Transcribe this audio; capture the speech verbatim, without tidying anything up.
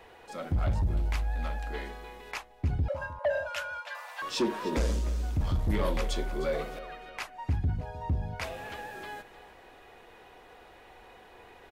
Started high school in ninth grade. Chick-fil-A. We all love Chick-fil-A.